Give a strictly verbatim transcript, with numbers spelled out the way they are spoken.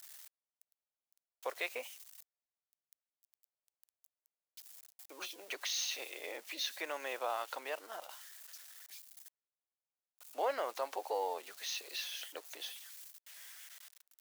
¿Por qué qué? Pues yo qué sé, pienso que no me va a cambiar nada. Bueno, tampoco, yo qué sé, eso es lo que pienso yo.